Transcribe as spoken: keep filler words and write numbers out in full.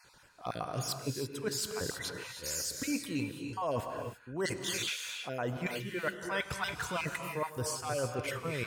Uh, Swiss spiders. Speaking of which, uh, you hear a clank, clank, clank from the side of the train.